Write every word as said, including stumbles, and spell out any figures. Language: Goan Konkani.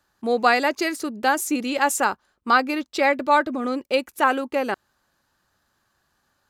मोबायलाचेर सुद्दां सिरी आसा, मागीर चॅटबॉट म्हणून एक चालू केलां.